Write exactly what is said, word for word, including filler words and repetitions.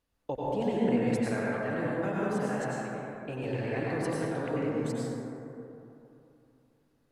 Obtiene el premio extraordinario Pablo Sarasate en el Real Conservatorio de Música.